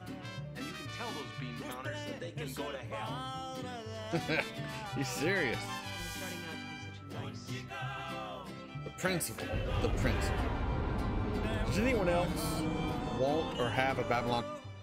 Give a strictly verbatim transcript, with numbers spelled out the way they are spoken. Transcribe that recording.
And you can tell those bean counters that they can go to hell. He's serious. The principle. The principle. Does anyone else want or have a Babylon